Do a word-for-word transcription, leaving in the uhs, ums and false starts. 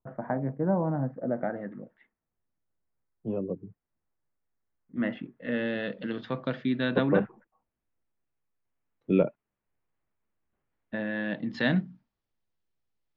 في حاجة كده وأنا هسألك عليها دلوقتي. يلا بينا. ماشي. آه اللي بتفكر فيه ده دولة؟ فكرت. لا. آه إنسان؟